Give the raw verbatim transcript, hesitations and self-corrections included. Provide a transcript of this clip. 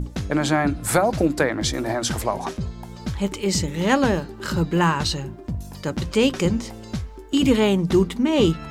en er zijn vuilcontainers in de hens gevlogen. Het is rellen geblazen. Dat betekent, iedereen doet mee